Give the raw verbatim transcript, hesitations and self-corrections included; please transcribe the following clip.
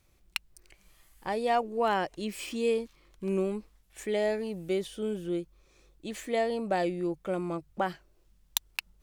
Ayawa ifie num fleuri besunzue ifleuri bayo klamakpa.